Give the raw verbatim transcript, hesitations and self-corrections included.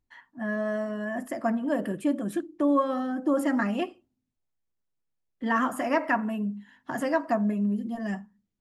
Ờ, sẽ có những người kiểu chuyên tổ chức tour tour xe máy ấy, là họ sẽ ghép cặp mình họ sẽ ghép cặp mình ví dụ như là